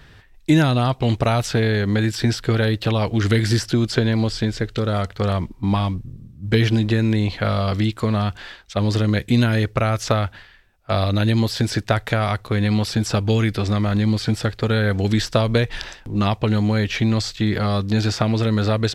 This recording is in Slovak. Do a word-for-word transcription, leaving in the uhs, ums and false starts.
Iná náplň práce medicínskeho riaditeľa už v existujúcej nemocnice, ktorá, ktorá má bežný denný výkon a samozrejme iná je práca na nemocnici taká, ako je nemocnica Bory, to znamená nemocnica, ktorá je vo výstavbe. Náplňou mojej činnosti dnes je samozrejme zabezpečenie